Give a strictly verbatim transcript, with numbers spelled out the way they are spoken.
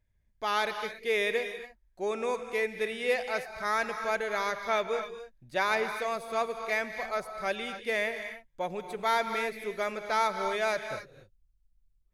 Park केर कोनो केन्द्रीय स्थान पर राखब जाहिसँ सब कैम्प स्थलीकेँ पहुँचबामे सुगमता होयत।